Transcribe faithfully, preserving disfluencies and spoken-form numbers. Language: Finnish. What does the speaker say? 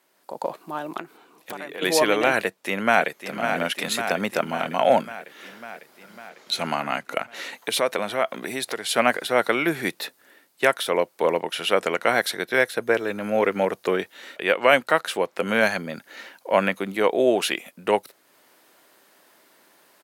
koko maailman parempi Eli, eli sillä lähdettiin määrittämään myöskin sitä, mitä maailma on samaan aikaan. Jos ajatellaan, historiassa on aika, se on aika lyhyt jakso loppujen lopuksi, jos ajatellaan kahdeksankymmentäyhdeksän Berliinin muuri murtui ja vain kaksi vuotta myöhemmin on niin kuin jo uusi doktri.